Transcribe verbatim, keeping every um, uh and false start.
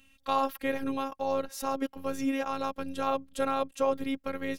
قاف کے رہنما اور سابق وزیر اعلیٰ پنجاب جناب چودھری پرویز